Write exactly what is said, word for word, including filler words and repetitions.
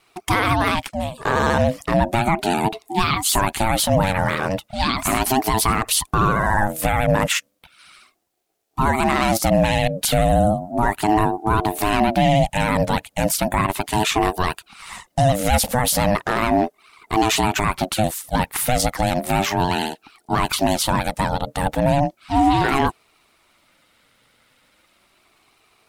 I like me. Um, I'm a bigger kid. Yes. So I carry some weight around. Yes. And I think those apps are very much organized and made to work in the world of vanity and, like, instant gratification of, like, oh, this person I'm initially attracted to, like, physically and visually likes me, so I get that little dopamine. Mm-hmm.